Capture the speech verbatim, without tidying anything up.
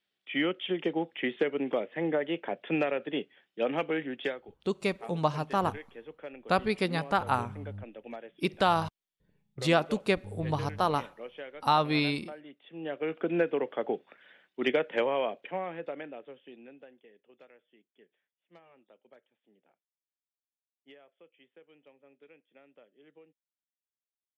주요 칠 개국 지 세븐과 생각이 같은 narad들이 연합을 유지하고 tukip umbahatala. Tapi kenyataan ita jia tukip umbahatala awi 침략을 끝내도록 하고 우리가 대화와 평화 회담에 나설 수 있는 단계에 도달할 수 있길 희망한다고 밝혔습니다. 이에 앞서 지 세븐 정상들은 지난달 일본